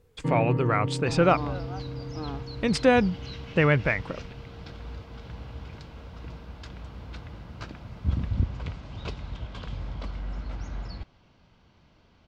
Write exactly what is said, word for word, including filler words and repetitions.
followed the routes they set up. Instead, they went bankrupt.